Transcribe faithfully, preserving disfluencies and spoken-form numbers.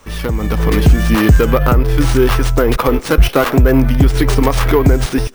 Wenn man davon nicht visiert, aber an für sich ist mein Konzept stark in deinen Videos trägst du Maske und nennst dich